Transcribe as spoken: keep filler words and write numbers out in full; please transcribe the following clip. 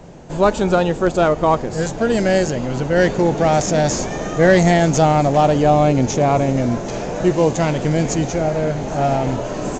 Reflections on your first Iowa caucus. It was pretty amazing. It was a very cool process, very hands-on, a lot of yelling and shouting and people trying to convince each other. Um,